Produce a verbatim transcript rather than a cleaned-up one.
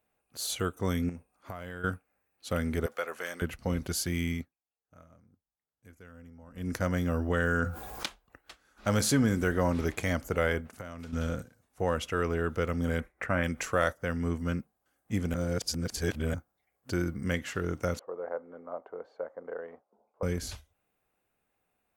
circling higher so I can get a better vantage point to see um, if there are any more incoming or where. I'm assuming that they're going to the camp that I had found in the forest earlier, but I'm going to try and track their movement, even uh, to, to make sure that that's where they're heading and not to a secondary place.